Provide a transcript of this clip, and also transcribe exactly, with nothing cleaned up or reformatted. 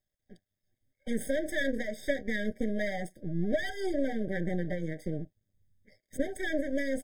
And sometimes that shutdown can last way longer than a day or two. Sometimes it lasts